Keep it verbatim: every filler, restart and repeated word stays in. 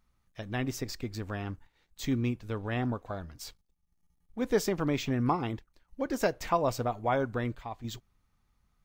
at ninety-six gigs of RAM to meet the RAM requirements. With this information in mind, what does that tell us about Wired Brain Coffee's